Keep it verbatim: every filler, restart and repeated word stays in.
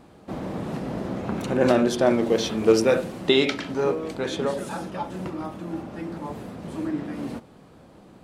I don't understand the question. Does that take the pressure off? As a captain, you have to think of so many things.